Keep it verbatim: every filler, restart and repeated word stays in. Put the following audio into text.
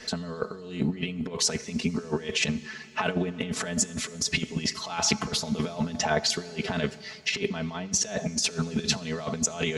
I remember early reading books like Think and Grow Rich and How to Win Friends and Influence People. These classic personal development texts really kind of shaped my mindset, and certainly the Tony Robbins audio